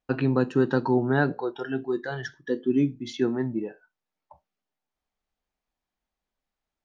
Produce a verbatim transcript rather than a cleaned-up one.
Jakin batzuetako umeak gotorlekuetan ezkutaturik bizi omen dira.